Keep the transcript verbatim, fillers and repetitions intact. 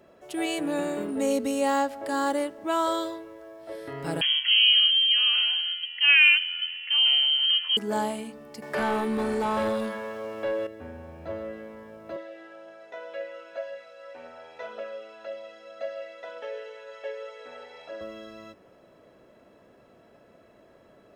Dreamer, maybe I've got it wrong, but I'd like to come along.